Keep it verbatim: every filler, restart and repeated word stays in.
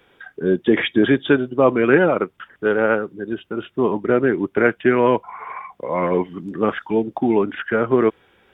těch čtyřicet dva miliard, které ministerstvo obrany utratilo na sklonku loňského roku